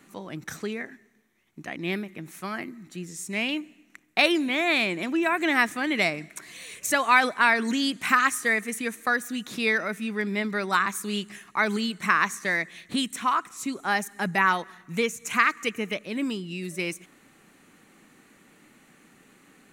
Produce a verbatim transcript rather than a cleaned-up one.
full and clear and dynamic and fun. In Jesus' name, amen. And we are going to have fun today. So our, our lead pastor, if it's your first week here or if you remember last week, our lead pastor, he talked to us about this tactic that the enemy uses